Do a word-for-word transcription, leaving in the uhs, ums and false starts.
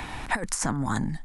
hurt someone.